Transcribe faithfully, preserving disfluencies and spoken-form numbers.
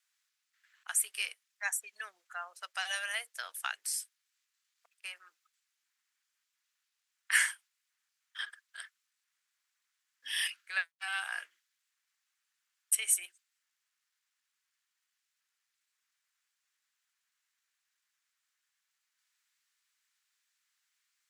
Así que casi nunca uso palabras de esto falso. Porque claro, sí, sí.